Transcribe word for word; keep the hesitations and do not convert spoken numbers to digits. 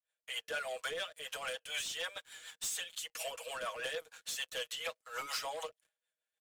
et d'Alembert, et dans la deuxième, celles qui prendront la relève, c'est-à-dire le gendre